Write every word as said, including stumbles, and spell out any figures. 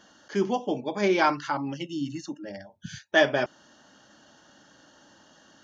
คือพวกผมก็พยายามทำให้ดีที่สุดแล้วแต่แบบ